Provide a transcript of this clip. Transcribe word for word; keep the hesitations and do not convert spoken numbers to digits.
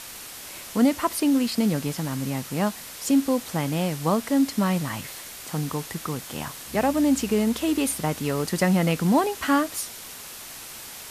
오늘 팝스 잉글리시는 여기에서 마무리하고요. Simple Plan의 Welcome to My Life 전곡 듣고 올게요. 여러분은 지금 케이비에스 라디오 조정현의 Good Morning Pops